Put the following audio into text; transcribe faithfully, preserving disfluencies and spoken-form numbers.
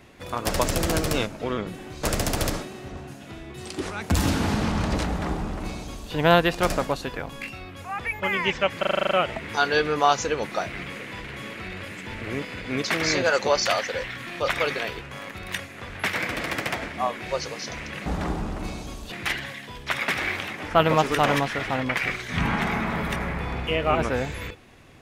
あの場所にねおるん。死に目のディストラプター壊しといてよ。ここにディストラプターある。あルーム回せるもう一回。道に死に目の壊したそれ。壊れてない。あ壊した壊した。されますされますされます。映画。